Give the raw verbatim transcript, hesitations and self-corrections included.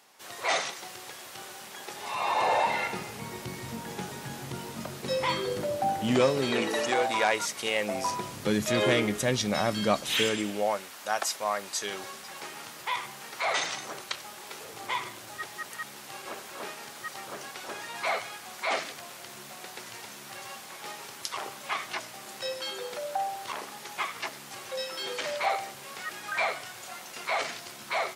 You only need thirty ice candies, but if you're paying attention, I've got thirty-one. That's fine too.